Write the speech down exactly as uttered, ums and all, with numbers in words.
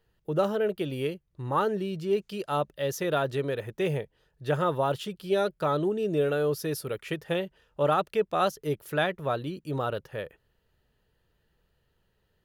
उदाहरण के लिए, मान लीजिए कि आप ऐसे राज्य में रहते हैं जहाँ वार्षिकियाँ कानूनी निर्णयों से सुरक्षित हैं और आपके पास एक फ़्लैट वाली इमारत है।